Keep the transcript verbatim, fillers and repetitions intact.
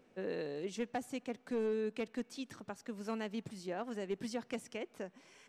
Euh, je vais passer quelques, quelques titres parce que vous en avez plusieurs, vous avez plusieurs casquettes.